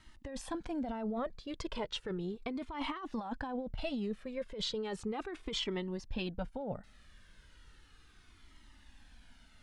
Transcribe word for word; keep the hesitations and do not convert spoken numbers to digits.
There's something that I want you to catch for me, and if I have luck, I will pay you for your fishing as never fisherman was paid before."